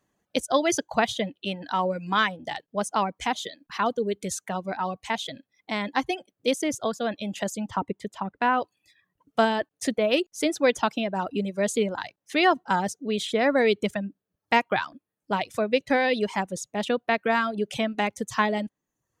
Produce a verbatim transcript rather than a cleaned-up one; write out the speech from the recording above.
It's always a question in our mind that what's our passion? How do we discover our passion? And I think this is also an interesting topic to talk about. But today, since we're talking about university life, three of us, we share very different background. Like for Victor, you have a special background. You came back to Thailand